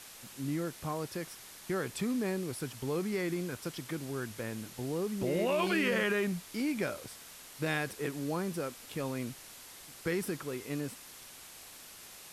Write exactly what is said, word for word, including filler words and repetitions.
New York politics. Here are two men with such bloviating, that's such a good word, Ben, bloviating, bloviating. egos that it winds up killing basically innocent